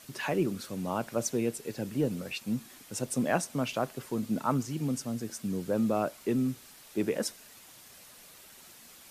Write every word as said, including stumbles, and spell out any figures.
Beteiligungsformat, was wir jetzt etablieren möchten. Das hat zum ersten Mal stattgefunden am siebenundzwanzigsten November im B B S